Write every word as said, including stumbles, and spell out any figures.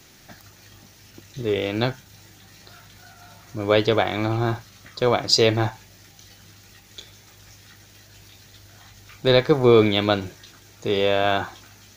thì nó mình quay cho bạn luôn ha, cho các bạn xem ha. Đây là cái vườn nhà mình thì